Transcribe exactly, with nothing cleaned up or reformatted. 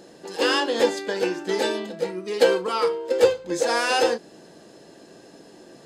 Outer space, then you get a rock beside